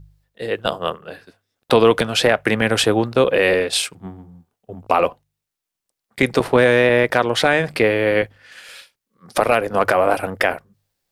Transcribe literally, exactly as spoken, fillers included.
Eh, no, no, todo lo que no sea primero o segundo es un, un palo. Quinto fue Carlos Sainz, que Ferrari no acaba de arrancar.